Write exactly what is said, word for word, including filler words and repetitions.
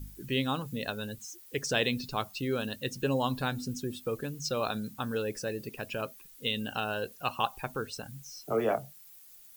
being on with me, Evan. It's exciting to talk to you, and it's been a long time since we've spoken, so I'm I'm really excited to catch up in a, a hot pepper sense. Oh yeah,